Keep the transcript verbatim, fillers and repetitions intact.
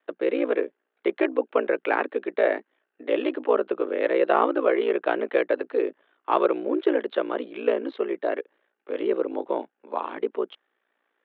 பெரியவர் ticket book பண்ற clerk கிட்ட டெல்லிக்கு போறதுக்கு வேற ஏதாவது வழி இருக்கான்னு கேட்டதுக்கு அவர் மூஞ்சல் அடிச்ச மாதிரி இல்லைன்னு சொல்லிட்டாரு. பெரியவர் முகம் வாடி போச்சு.